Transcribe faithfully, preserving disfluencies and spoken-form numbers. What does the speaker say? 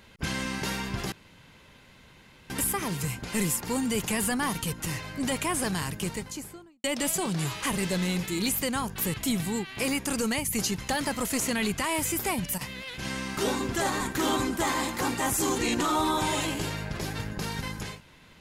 Salve, risponde Casa Market. Da Casa Market ci sono idee da sogno, arredamenti, liste nozze, tivù, elettrodomestici, tanta professionalità e assistenza. Conta, conta, conta su di noi.